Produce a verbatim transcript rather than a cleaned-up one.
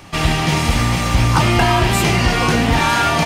about you now.